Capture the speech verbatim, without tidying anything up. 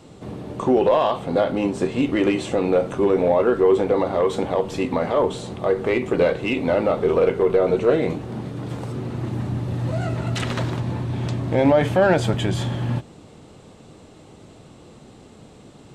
cooled off, and that means the heat release from the cooling water goes into my house and helps heat my house. I paid for that heat and I'm not going to let it go down the drain. And my furnace, which is